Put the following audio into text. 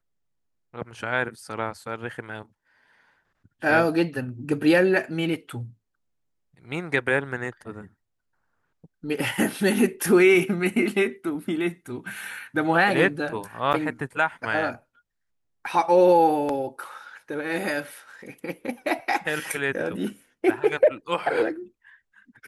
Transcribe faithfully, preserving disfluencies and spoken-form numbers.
لا، مش عارف الصراحة، سؤال رخم أوي. مش عارف. اه جدا، جبريال ميليتو. مين جابريل منيتو ده؟ مي- ميليتو ايه، ميليتو ميليتو، ده مهاجم ده. ميليتو، اه كان حتة لحمة يعني. اه حقوق. تمام. حلو يا فيليتو. دي. ده حاجة في الأح.